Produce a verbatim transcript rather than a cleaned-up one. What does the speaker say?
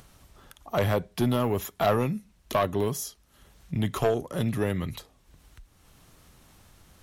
I had dinner with Aaron, Douglas, Nicole and Raymond.